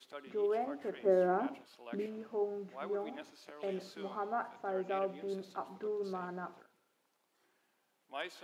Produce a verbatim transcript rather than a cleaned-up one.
Joan Pepera, Lee Hong Jiong, and Muhammad Faisal bin Abdul Manap.